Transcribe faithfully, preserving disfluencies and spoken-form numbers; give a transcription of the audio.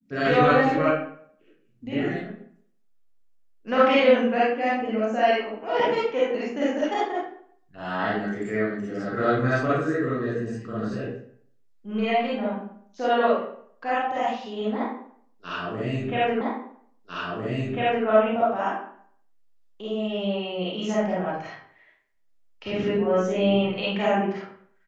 Pero igual, Yo, igual, dime, dime. dime. No, que yo prácticamente no sabe cómo. Qué tristeza. Ay, no te creo, mentirosa. Pero algunas partes de Colombia tienes que conocer. Mira que no. Solo Cartagena, Ah, bueno, que fui, ah, bueno. que fui con mi papá, y, y Santa Marta, que fuimos en, en carrito.